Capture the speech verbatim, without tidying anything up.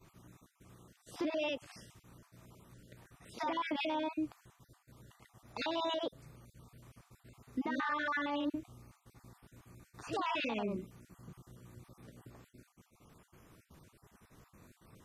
six, seven, eight, nine, ten.